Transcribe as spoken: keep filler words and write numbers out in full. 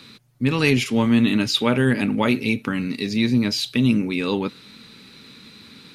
Middleaged woman in a sweater and white apron is using a spinning wheel with